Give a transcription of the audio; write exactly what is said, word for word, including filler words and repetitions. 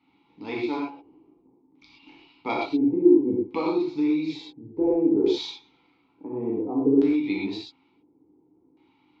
later. But he deals with both these dangerous and unbelieving